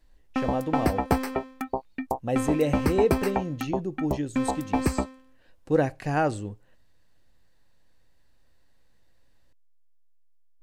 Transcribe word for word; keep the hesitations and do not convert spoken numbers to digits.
chamado mal. Mas ele é repreendido por Jesus, que diz: por acaso